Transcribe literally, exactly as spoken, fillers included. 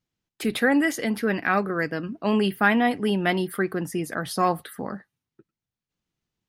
To turn this into an algorithm, only finitely many frequencies are solved for.